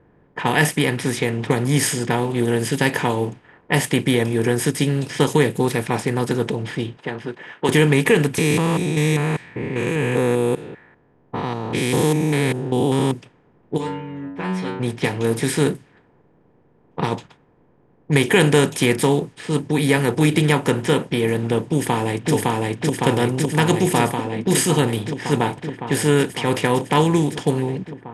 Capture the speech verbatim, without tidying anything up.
考 S B M 之前突然意识到，有人是在考 S D B M， 有人是进社会过后才发现到这个东西，这样子。我觉得每个人的经历，呃啊，我我赞成你讲的，就是啊，每个人的节奏是不一样的，不一定要跟着别人的步伐来步伐来步伐，可能那个步伐不适合你，是吧？就是条条道路通。